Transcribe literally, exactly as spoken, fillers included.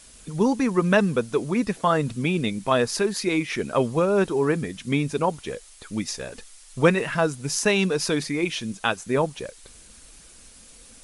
It will be remembered that we defined meaning by association. A word or image means an object, we said, when it has the same associations as the object.